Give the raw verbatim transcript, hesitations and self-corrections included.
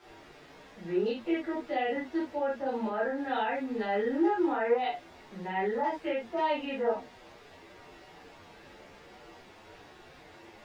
வீட்டுக்கு தடுத்து போட்ட மறுநாள் நல்ல மழை, நல்லா செட் ஆகிடும்.